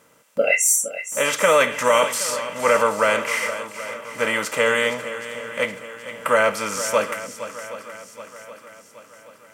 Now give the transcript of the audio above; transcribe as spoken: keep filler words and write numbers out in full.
Nice, nice. And it just kind of like drops whatever wrench that he was carrying and grabs his like